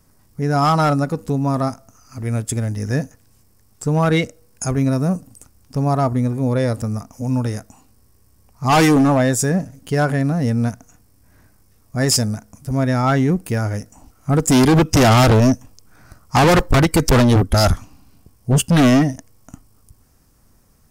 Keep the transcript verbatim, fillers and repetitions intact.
இது ஆணாக இருந்தாக்கா துமாரா அப்படின்னு வச்சுக்க வேண்டியது. துமாரி அப்படிங்கிறதும் துமாரா அப்படிங்கிறதுக்கும் ஒரே அர்த்தம் தான், உன்னுடைய. ஆயுன்னா வயசு, கியாகைனா என்ன, வயசு என்ன, இந்த மாதிரி ஆயு கியாகை. அடுத்து இருபத்தி ஆறு, அவர் படிக்க தொடங்கிவிட்டார். உஸ்னே